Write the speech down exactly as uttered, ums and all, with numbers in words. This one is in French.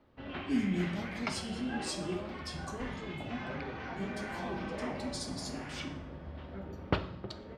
Il n'est pas précisé si les petits corps regroupent l'intégralité de ces objets.